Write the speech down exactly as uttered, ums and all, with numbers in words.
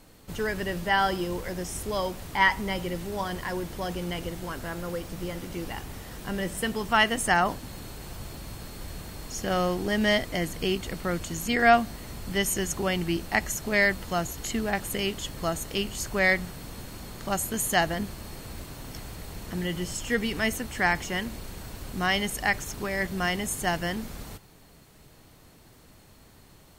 derivative value, or the slope, at negative one, I would plug in negative one, but I'm going to wait to the end to do that. I'm going to simplify this out. So limit as h approaches zero, this is going to be x squared plus two x h plus h squared plus the seven. I'm going to distribute my subtraction. Minus x squared minus seven